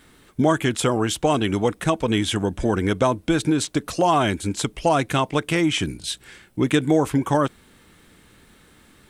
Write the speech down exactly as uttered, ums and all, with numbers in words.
Markets are responding to what companies are reporting about business declines and supply complications. We get more from Carson.